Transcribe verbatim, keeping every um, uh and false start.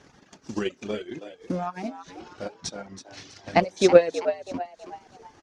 read blue. Right. But, um, and, and if you were